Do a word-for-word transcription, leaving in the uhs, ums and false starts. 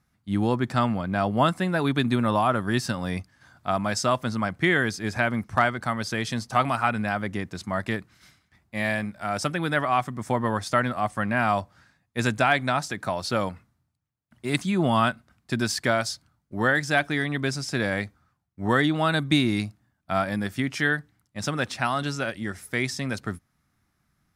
You will become one. Now, one thing that we've been doing a lot of recently, uh, myself and some of my peers, is having private conversations, talking about how to navigate this market. And uh, something we've never offered before, but we're starting to offer now, is a diagnostic call. So if you want to discuss where exactly you're in your business today, where you want to be uh, in the future, and some of the challenges that you're facing that's pre-